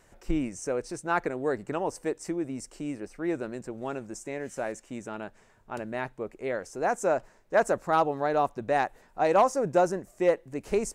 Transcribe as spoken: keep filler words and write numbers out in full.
keys, so it's just not going to work. You can almost fit two of these keys or three of them into one of the standard size keys on a on a MacBook Air. So that's a that's a problem right off the bat. Uh, it also doesn't fit, the case